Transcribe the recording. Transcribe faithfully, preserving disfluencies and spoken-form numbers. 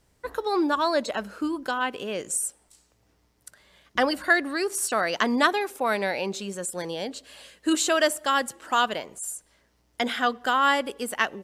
remarkable knowledge of who God is. And we've heard Ruth's story, another foreigner in Jesus' lineage, who showed us God's providence and how God is at